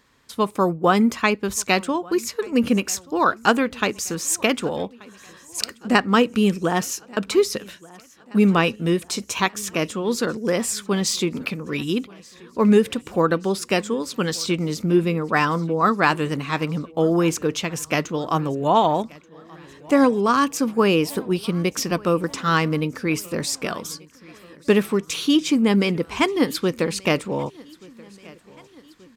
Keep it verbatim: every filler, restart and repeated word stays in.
for one type of schedule, we certainly can explore other types of schedule that might be less obtrusive. We might move to text schedules or lists when a student can read, or move to portable schedules when a student is moving around more rather than having him always go check a schedule on the wall. There are lots of ways that we can mix it up over time and increase their skills. But if we're teaching them independence with their schedule,